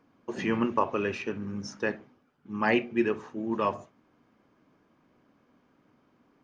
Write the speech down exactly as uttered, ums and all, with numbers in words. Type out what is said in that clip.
of human populations that might be the food of